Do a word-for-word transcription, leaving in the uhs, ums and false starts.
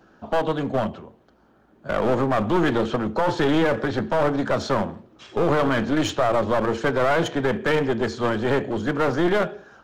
A pauta do encontro. É, houve uma dúvida sobre qual seria a principal reivindicação. Ou realmente listar as obras federais que dependem de decisões de recursos de Brasília,